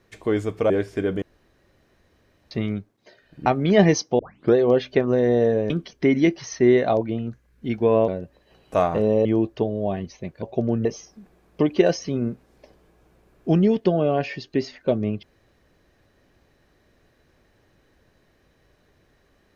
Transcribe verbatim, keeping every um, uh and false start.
coisa pra ele, seria bem. Sim. A minha resposta, eu acho que ela é. Que teria que ser alguém igual cara, tá. é, Newton Einstein. Como... Porque assim, o Newton eu acho especificamente.